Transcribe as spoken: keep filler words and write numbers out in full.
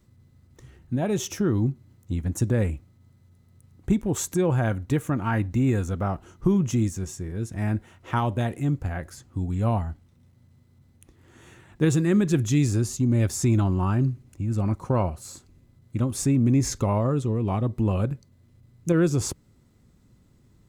And that is true even today. People still have different ideas about who Jesus is and how that impacts who we are. There's an image of Jesus you may have seen online. He is on a cross. You don't see many scars or a lot of blood. There is a